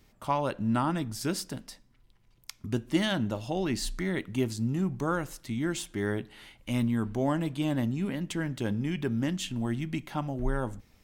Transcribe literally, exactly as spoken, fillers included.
call it non-existent. But then the Holy Spirit gives new birth to your spirit, and you're born again, and you enter into a new dimension where you become aware of